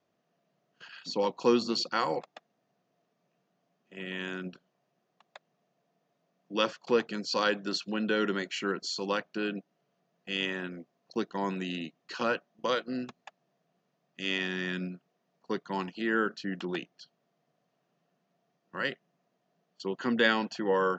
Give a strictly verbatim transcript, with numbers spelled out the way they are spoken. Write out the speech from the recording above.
So I'll close this out and left click inside this window to make sure it's selected and click on the cut button and click on here to delete. All right, so we'll come down to our